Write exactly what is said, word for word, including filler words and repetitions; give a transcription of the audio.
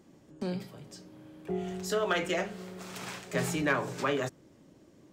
Mm. So, my dear, you can see now why you are